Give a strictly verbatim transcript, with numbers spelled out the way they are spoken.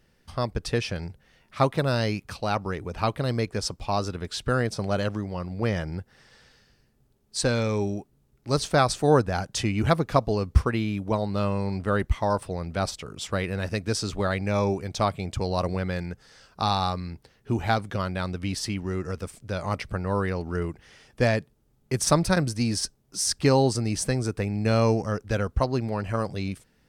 competition, how can I collaborate with? How can I make this a positive experience and let everyone win? So let's fast forward that to, you have a couple of pretty well-known, very powerful investors, right? And I think this is where I know, in talking to a lot of women um, who have gone down the V C route or the, the entrepreneurial route, that it's sometimes these skills and these things that they know are that are probably more inherently